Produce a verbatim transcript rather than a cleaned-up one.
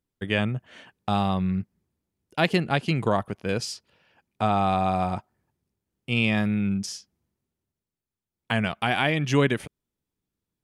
again. Um, I can I can grok with this, uh, and I don't know. I, I enjoyed it. For